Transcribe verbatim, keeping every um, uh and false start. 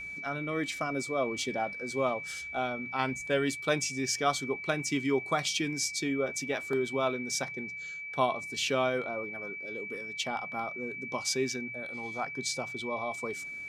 And a Norwich fan as well, we should add as well. Um, and there is plenty to discuss. We've got plenty of your questions to uh, to get through as well in the second part of the show. Uh, we're going to have a, a little bit of a chat about the, the buses and, and all that good stuff as well halfway through.